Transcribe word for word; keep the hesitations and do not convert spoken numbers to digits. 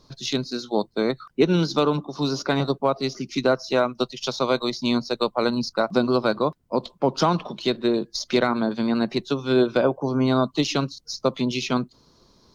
tysięcy złotych. Jednym z warunków uzyskania dopłaty jest likwidacja dotychczasowego istniejącego paleniska węglowego. Od początku, kiedy wspieramy wymianę pieców, w E Ł Ku wymieniono tysiąc sto pięćdziesiąt